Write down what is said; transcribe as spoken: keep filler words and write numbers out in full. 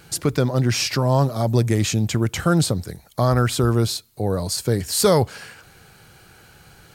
put them under strong obligation to return something, honor, service, or else faith. So